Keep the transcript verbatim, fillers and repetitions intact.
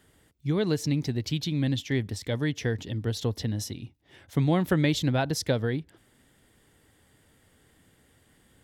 You're listening to the teaching ministry of Discovery Church in Bristol, Tennessee. For more information about Discovery,